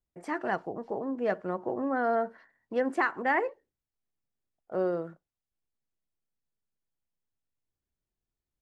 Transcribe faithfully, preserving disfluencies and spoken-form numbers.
Chắc là cũng cũng việc nó cũng ờ, nghiêm trọng đấy. Ừ.